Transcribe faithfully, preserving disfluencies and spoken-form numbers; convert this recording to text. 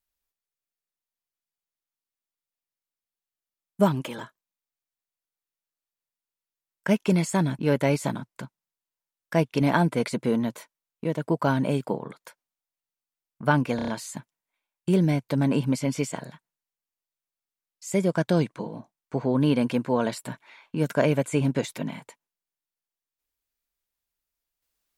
Vankila. Kaikki ne sanat, joita ei sanottu. Kaikki ne anteeksipyynnöt, joita kukaan ei kuullut. Vankilassa, ilmeettömän ihmisen sisällä. Se, joka toipuu, puhuu niidenkin puolesta, jotka eivät siihen pystyneet.